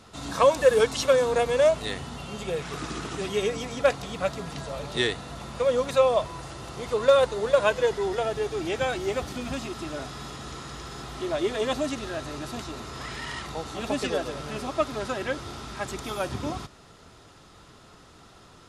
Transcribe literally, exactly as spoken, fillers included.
가운데로 열두 시 방향으로 하면은 예. 움직여요. 이렇게. 이, 이, 이 바퀴, 이 바퀴 움직이죠. 이렇게. 예. 그러면 여기서 이렇게 올라가, 올라가더라도, 올라가더라도 얘가, 얘가 구동이 손실 있잖아. 얘가, 얘가, 얘가 손실이 일어나죠. 얘가 손실. 어, 얘가 손실이 일어나죠. 그래서 헛바퀴 돌아서 얘를 다 제껴가지고